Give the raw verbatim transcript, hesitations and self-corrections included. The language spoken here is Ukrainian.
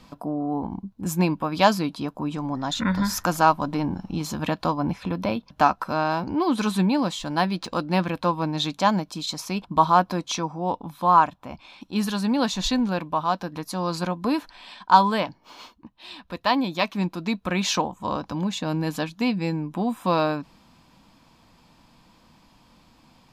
яку з ним пов'язують, яку йому начебто uh-huh. сказав один із врятованих людей. Так, ну, зрозуміло, що навіть одне врятоване життя на ті часи багато чого варте. І зрозуміло, що Шиндлер багато для цього зробив, але питання, як він туди прийшов, тому що не завжди він був